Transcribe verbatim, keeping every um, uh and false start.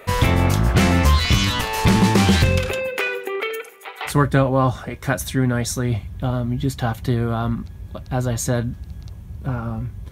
It's worked out well. It cuts through nicely. Um, you just have to, um, as I said, um,